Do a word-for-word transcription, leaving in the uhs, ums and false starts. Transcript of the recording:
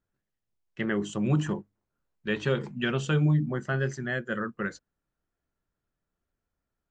que me gustó mucho. De hecho, yo no soy muy, muy fan del cine de terror, pero es